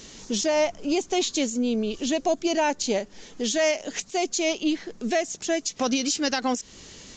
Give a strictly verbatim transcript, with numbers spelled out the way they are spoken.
że jesteście z nimi, że popieracie, że chcecie ich wesprzeć. Podjęliśmy taką